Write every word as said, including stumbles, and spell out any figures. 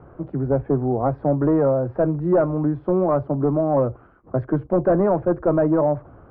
Qui vous a fait vous rassembler euh, samedi à Montluçon, rassemblement euh, presque spontané en fait comme ailleurs en France.